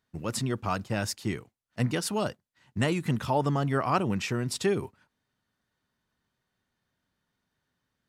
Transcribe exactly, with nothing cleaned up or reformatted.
what's in your podcast queue. And guess what? Now you can call them on your auto insurance too.